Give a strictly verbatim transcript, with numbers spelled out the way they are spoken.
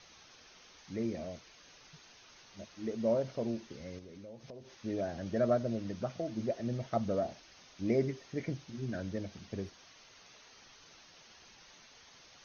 ليه اه. لا، ليه بواقي الخروف؟ يعني اللي هو الخروف بيبقى عندنا بعد ما بنذبحه بيبقى منه حبة بقى، اللي هي دي بتتركن سنين عندنا في الفريزر.